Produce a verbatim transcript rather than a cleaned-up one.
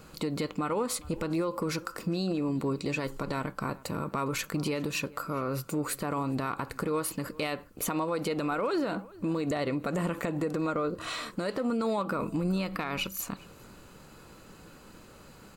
Идет Дед Мороз, и под елкой уже как минимум будет лежать подарок от бабушек и дедушек с двух сторон, да, от крестных и от самого Деда Мороза. Мы дарим подарок от Деда Мороза. Но это много, мне кажется.